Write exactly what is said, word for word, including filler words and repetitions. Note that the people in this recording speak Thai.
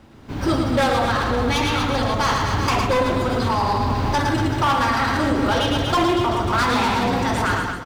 คือเดินลงมาคุณแม่ทักเลยว่าแบบแต่งตัวเหมือนคนท้องแต่คือตอนนั้นคือหนูก็รีบต้องรีบออกจากบ้านแล้วเพราะมันจะสั่น